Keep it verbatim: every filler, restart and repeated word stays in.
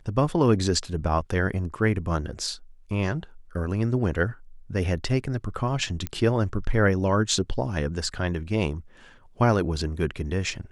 The buffalo existed about there in great abundance, and, early in the winter, they had taken the precaution to kill and prepare a large supply of this kind of game while it was in good condition.